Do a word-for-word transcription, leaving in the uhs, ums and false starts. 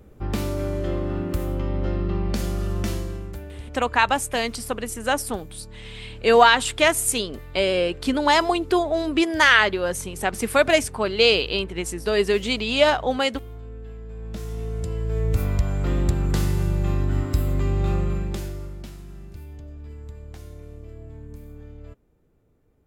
Trocar bastante sobre esses assuntos. Eu acho que assim, é, que não é muito um binário, assim, sabe? Se for para escolher entre esses dois, eu diria uma educação.